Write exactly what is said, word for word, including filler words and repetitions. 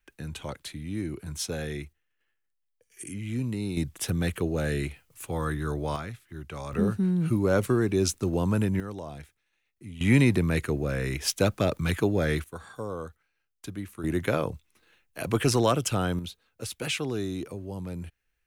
and talk to you and say, you need to make a way for your wife, your daughter, mm-hmm. whoever it is, the woman in your life, you need to make a way, step up, make a way for her to be free to go. Because a lot of times, especially a woman